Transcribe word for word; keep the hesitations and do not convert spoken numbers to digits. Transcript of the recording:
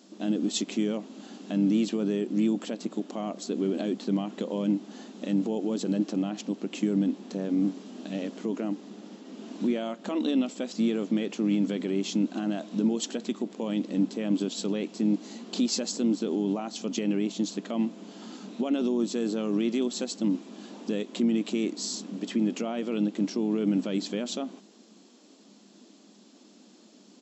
and it was secure. And these were the real critical parts that we went out to the market on in what was an international procurement um, uh, programme. We are currently in our fifth year of Metro reinvigoration, and at the most critical point in terms of selecting key systems that will last for generations to come. One of those is our radio system that communicates between the driver and the control room and vice versa.